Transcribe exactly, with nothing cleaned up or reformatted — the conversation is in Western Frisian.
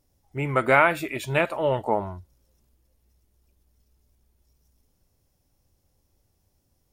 Myn bagaazje is net oankommen.